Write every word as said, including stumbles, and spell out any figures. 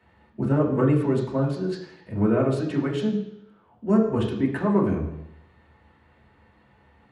Without money for his classes and without a situation, what was to become of him?